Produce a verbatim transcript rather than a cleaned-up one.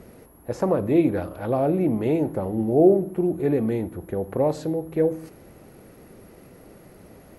Essa madeira, ela alimenta um outro elemento, que é o próximo, que é o